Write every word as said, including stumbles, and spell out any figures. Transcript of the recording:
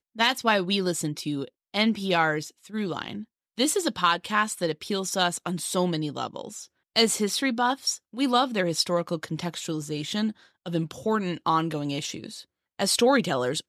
That's why we listen to N P R's Throughline. This is a podcast that appeals to us on so many levels. As history buffs, we love their historical contextualization of important ongoing issues. As storytellers,